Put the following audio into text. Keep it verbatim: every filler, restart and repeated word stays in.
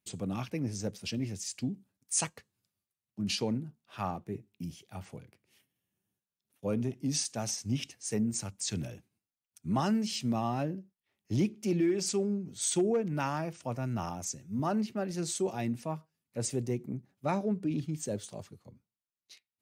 darüber nachdenken, das ist selbstverständlich, dass ich es tue, zack, und schon habe ich Erfolg. Freunde, ist das nicht sensationell? Manchmal liegt die Lösung so nahe vor der Nase. Manchmal ist es so einfach, dass wir denken, warum bin ich nicht selbst drauf gekommen?